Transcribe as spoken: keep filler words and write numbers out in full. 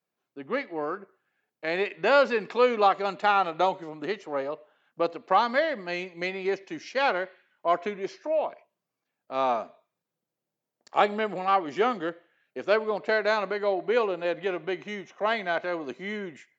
the Greek word, and it does include like untying a donkey from the hitch rail, but the primary mean, meaning is to shatter or to destroy. Uh, I can remember when I was younger, if they were going to tear down a big old building, they'd get a big, huge crane out there with a huge